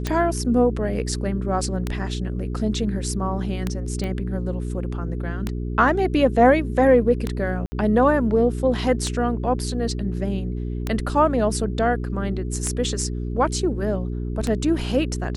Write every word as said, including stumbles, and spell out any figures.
"Charles Mowbray!" exclaimed Rosalind passionately, clenching her small hands and stamping her little foot upon the ground. "I may be a very, very wicked girl. I know I am wilful, headstrong, obstinate, and vain. And call me also dark-minded, suspicious, what you will, but I do hate that